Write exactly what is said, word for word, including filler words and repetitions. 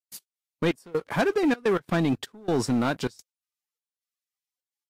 Wait, so how did they know they were finding tools and not just